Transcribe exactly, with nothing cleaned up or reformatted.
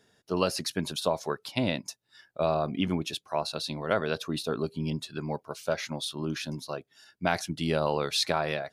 the less expensive software can't, um, even with just processing or whatever. That's where you start looking into the more professional solutions like Maxim D L or SkyX